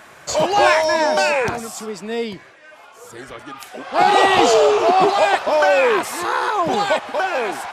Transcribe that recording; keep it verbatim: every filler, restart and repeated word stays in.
Oh, Mass! Going up to his knee. Seems like getting... There it is! Black Mass! Black Mass!